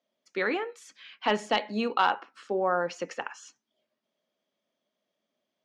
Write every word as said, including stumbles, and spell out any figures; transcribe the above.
experience has set you up for success?